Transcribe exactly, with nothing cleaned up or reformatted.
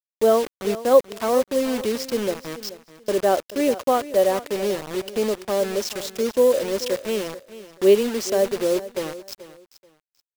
Well, we felt powerfully reduced in numbers, but about three o'clock that afternoon we came upon Mister Struble and Mister Hayne waiting beside the road for us.